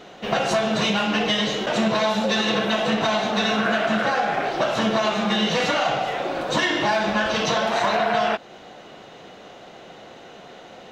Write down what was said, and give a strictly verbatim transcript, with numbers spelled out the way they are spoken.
At seventeen hundred guineas, two thousand guineas, enough two thousand guineas, enough two thousand. At two thousand guineas, yes sir. two thousand at your jump,